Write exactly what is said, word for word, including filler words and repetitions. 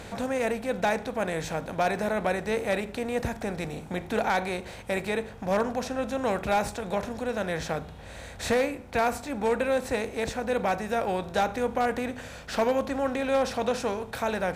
প্রথমে এরিকের দায়িত্ব পান এরশাদ। বারিধারার বাড়িতে এরিককে নিয়ে থাকতেন তিনি। মৃত্যুর আগে এরিকের ভরণ পোষণের জন্য ট্রাস্ট গঠন করে দেন এরশাদ। সেই ট্রাস্টি বোর্ডে রয়েছে এরশাদের ভাতিজা ও জাতীয় পার্টির সভাপতিমণ্ডলীয় সদস্য খালেদা।